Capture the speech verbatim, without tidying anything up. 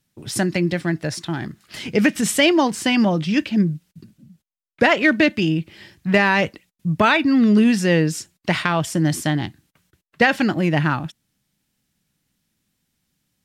something different this time. If it's the same old, same old, you can bet your bippy that Biden loses the House and the Senate. Definitely the House.